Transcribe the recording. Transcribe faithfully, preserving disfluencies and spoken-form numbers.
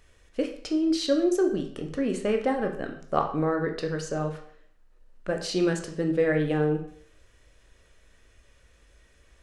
Fifteen shillings a week and three saved out of them, thought Margaret to herself. But she must have been very young.